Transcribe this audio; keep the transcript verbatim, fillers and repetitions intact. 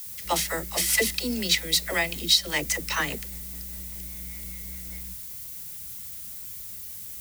buffer of fifteen meters around each selected pipe.